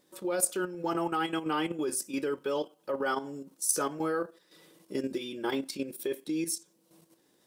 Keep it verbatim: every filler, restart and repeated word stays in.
Northwestern one oh nine oh nine was either built around somewhere in the nineteen fifties